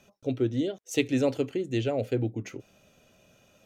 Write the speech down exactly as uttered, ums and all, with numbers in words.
qu'on peut dire, c'est que les entreprises déjà ont fait beaucoup de choses.